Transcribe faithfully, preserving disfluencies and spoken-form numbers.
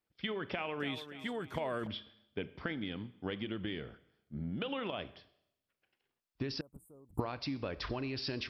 Fewer calories, calories, fewer carbs than premium regular beer. Miller Lite. This episode brought to you by twentieth Century